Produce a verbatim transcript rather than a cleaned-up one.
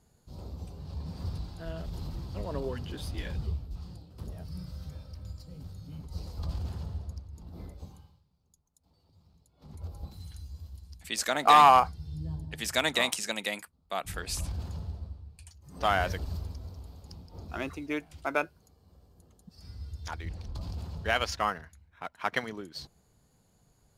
Uh, I don't want to ward just yet. Yeah. If he's gonna gank, uh, if he's gonna gank, he's gonna gank bot first. Sorry, Isaac. I'm inting, dude. My bad. Nah, dude. We have a Skarner. How, how can we lose?